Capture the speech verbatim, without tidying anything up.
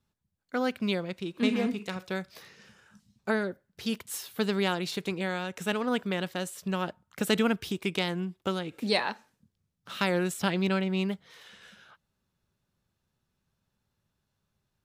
or like near my peak. Maybe mm-hmm. I peaked after or peaked for the reality shifting era because I don't want to like manifest not because I do want to peak again, but like yeah, higher this time. You know what I mean?